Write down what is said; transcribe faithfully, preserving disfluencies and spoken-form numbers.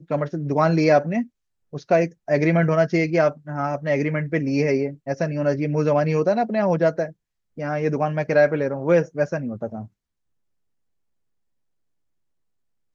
Commercial दुकान ली है आपने, उसका एक एग्रीमेंट होना चाहिए कि आप हाँ आपने एग्रीमेंट पे ली है ये। ऐसा नहीं होना चाहिए मुंह जबानी होता है ना अपने यहाँ हो जाता है कि हाँ ये दुकान मैं किराए पे ले रहा हूँ, वो वैसा नहीं होता काम।